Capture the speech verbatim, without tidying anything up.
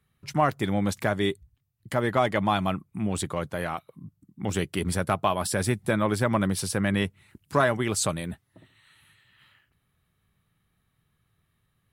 Martin mun mielestä kävi, kävi kaiken maailman muusikoita ja musiikki-ihmisiä tapaamassa. Ja sitten oli semmoinen, missä se meni Brian Wilsonin